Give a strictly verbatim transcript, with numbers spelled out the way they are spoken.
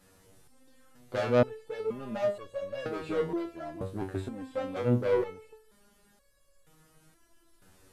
Davranışlarını narseseme dışa vuracağımız bir kısım insanların davranışları.